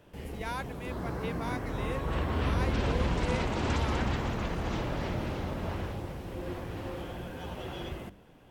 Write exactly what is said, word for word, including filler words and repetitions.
यार्डमे पठेबाक लेल आइ ओ A R